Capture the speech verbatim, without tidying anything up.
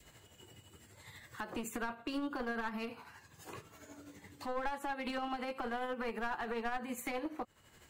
हा तिसरा pink colour आहे. थोडासा व्हिडिओमध्ये कलर वेगळा वेगळा दिसेल,